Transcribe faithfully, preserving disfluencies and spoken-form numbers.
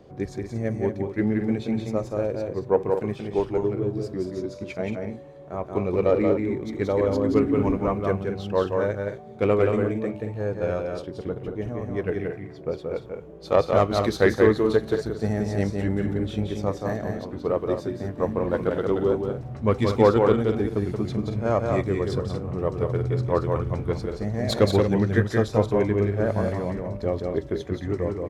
देख सकते हैं बहुत ही प्रीमियम फिनिशिंग के साथ है, इस पर प्रॉपर फिनिश कोट लगा हुआ है जिसकी वजह से इसकी शाइन आपको नजर आ रही है। उसके अलावा इसके ऊपर भी मोनोग्राम चैम्प इंस्टॉल्ड है, कलर वेल्डिंग टैंक है, दया स्टिकर लग लगे हैं और ये रेडी एक्सप्रेस है। साथ में आप इसके साइड कवर को चेक कर सकते हैं, सेम प्रीमियम फिनिशिंग के साथ है और इसके ऊपर आप देख सकते हैं प्रॉपर लैकर लगा हुआ है। बाकी इसको ऑर्डर करने का तरीका बिल्कुल सिंपल है, आप ये के व्हाट्सएप पर रब्ता करके इसका ऑर्डर कंफर्म कर सकते हैं। इसका बहुत लिमिटेड स्टॉक अवेलेबल है on on studio dot com.